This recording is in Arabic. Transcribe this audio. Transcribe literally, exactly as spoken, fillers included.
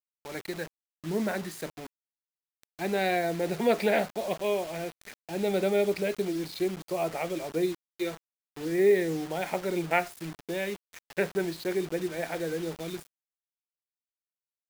ولا كده. المهم عندي السبوبه، انا ما دام طلعت اه انا ما دام انا طلعت من القرشين بتوع اتعاب القضيه وايه ومعايا حجر البحث بتاعي انا مش شاغل بالي باي حاجه تانيه خالص.